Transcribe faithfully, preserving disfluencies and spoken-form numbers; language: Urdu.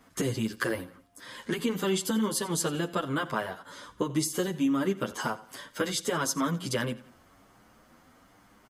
تحریر کریں۔ لیکن فرشتوں نے اسے مصلی پر نہ پایا، وہ بستر بیماری پر تھا۔ فرشتے آسمان کی جانب